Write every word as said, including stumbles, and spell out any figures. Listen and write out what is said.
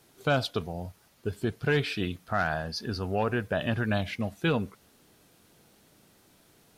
Festival, the Fipresci Prize is awarded by international film critics.